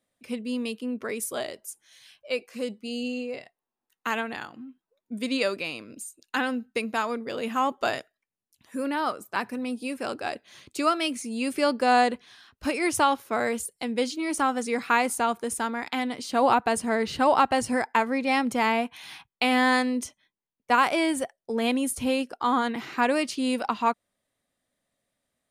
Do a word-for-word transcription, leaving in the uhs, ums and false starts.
could be making bracelets. It could be, I don't know, video games. I don't think that would really help, but who knows? That could make you feel good. Do what makes you feel good. Put yourself first. Envision yourself as your highest self this summer and show up as her. Show up as her every damn day. And that is Lanny's take on how to achieve a hawk.